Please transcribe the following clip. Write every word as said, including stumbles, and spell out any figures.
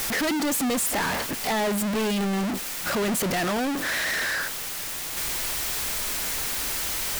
could dismiss that as being coincidental.